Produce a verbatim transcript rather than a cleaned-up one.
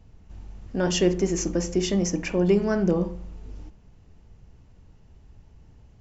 Not sure if this is superstition is a trolling one though.